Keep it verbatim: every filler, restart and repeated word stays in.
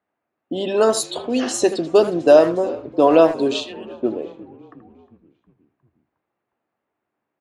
Il instruit cette bonne dame dans l'art de gérer le domaine.